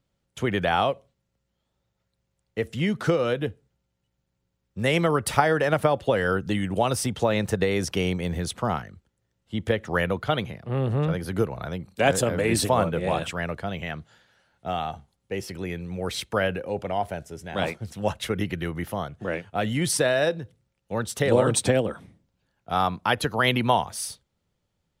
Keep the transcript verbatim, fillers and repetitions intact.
tweeted out, if you could name a retired N F L player that you'd want to see play in today's game in his prime, he picked Randall Cunningham, mm-hmm. which I think is a good one. I think that's it, amazing. It's fun one, to yeah. watch Randall Cunningham uh, basically in more spread open offenses now. Right. To watch what he could do would be fun. Right. Uh, you said Lawrence Taylor. Lawrence Taylor. Um, I took Randy Moss.